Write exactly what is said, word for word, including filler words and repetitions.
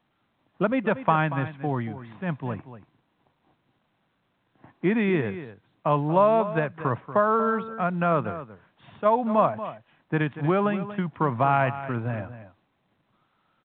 Let me define this for you simply. It is a love that prefers another so much that it's willing to provide for them.